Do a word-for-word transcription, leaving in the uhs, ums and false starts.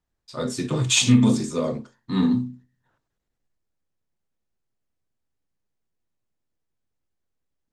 als die Deutschen, muss ich sagen. Mhm.